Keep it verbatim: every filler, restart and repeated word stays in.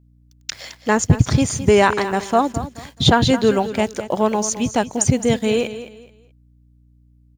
L'inspectrice Bea Hannaford, chargée de l'enquête, renonce vite à considérer